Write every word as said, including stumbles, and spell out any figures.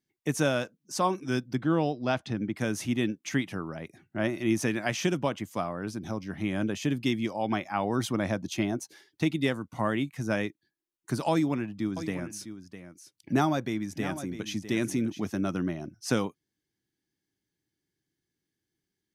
it's a song. The, the girl left him because he didn't treat her right. Right. And he said, I should have bought you flowers and held your hand. I should have gave you all my hours when I had the chance. Take you to every party because I, because all you wanted to do was all dance. You wanted to do was dance. Now my baby's dancing, my baby's but she's dancing, dancing with another man. So